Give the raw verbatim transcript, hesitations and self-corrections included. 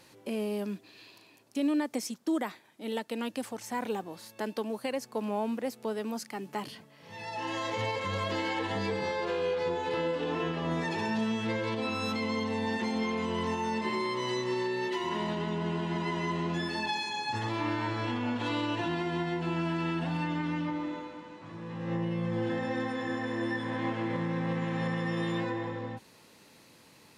eh, tiene una tesitura en la que no hay que forzar la voz. Tanto mujeres como hombres podemos cantar.